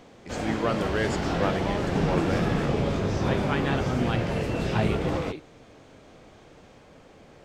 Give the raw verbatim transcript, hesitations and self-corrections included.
We run the risk of running into more than. I find that unlikely. I.